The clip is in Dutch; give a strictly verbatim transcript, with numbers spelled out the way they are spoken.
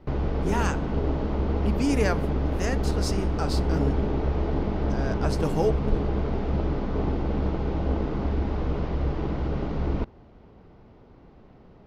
ja, Liberia werd gezien als, een, uh, als de hoop.